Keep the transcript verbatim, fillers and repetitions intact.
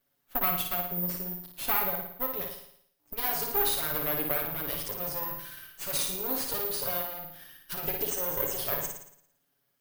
voranschreiten müssen. Schade, wirklich. Ja, super schade, weil die beiden waren echt immer so verschmust und ähm, haben wirklich so sich als